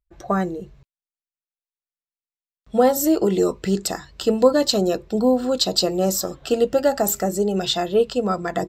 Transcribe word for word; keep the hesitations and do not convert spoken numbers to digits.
pwani. Mwezi uliopita, kimbunga chenye nguvu cha Cheneso kilipiga kaskazini mashariki mwa Madagascar.